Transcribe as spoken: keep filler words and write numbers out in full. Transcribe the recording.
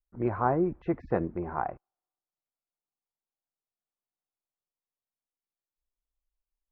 Mihai Csikszentmihalyi.